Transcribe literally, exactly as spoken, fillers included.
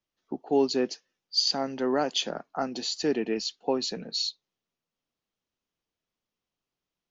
who calls it Sandaracha, understood it is poisonous.